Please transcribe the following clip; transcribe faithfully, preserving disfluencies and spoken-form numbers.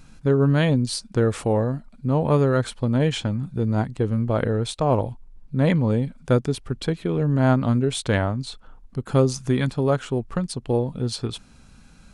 There remains, therefore, no other explanation than that given by Aristotle, namely, that this particular man understands because the intellectual principle is his